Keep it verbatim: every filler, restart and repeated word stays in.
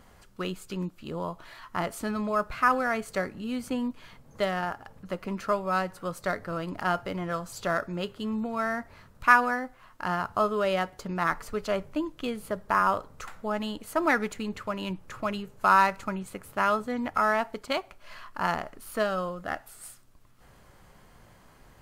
wasting fuel. Uh, so the more power I start using, the the control rods will start going up, and it'll start making more power uh, all the way up to max, which I think is about twenty, somewhere between twenty and twenty-five, twenty-six thousand R F a tick. Uh, so that's